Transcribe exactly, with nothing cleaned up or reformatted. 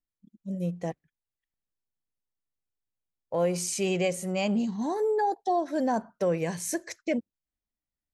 日本にいたら美味しいですね。日本の豆腐納豆安くて